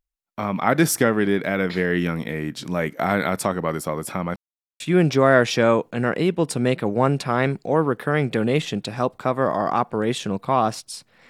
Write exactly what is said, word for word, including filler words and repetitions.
Um, I discovered it at a very young age. Like, I, I talk about this all the time. I If you enjoy our show and are able to make a one-time or recurring donation to help cover our operational costs,